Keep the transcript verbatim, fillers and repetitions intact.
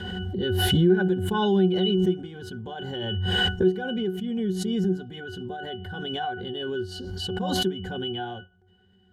If you have been following anything Beavis and Butthead, there's going to be a few new seasons of Beavis and Butthead coming out, and it was supposed to be coming out